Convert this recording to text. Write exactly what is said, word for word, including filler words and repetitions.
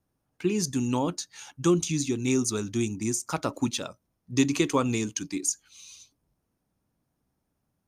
Please do not, don't use your nails while doing this. Kata kucha. Dedicate one nail to this.